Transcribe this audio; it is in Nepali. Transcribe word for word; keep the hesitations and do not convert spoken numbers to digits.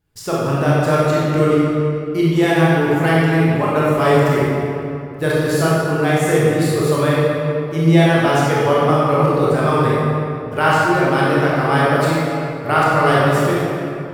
सबभन्दा चर्चित टोली इन्डियानाको फ्र्याङ्कलिन वन्डर फाइभ थियो, जसले सन् उन्नाइस सय बिसको समय इन्डियाना बास्केटबलमा प्रभुत्व जमाउँदै राष्ट्रिय मान्यता कमाएपछि राष्ट्रलाई विस्मित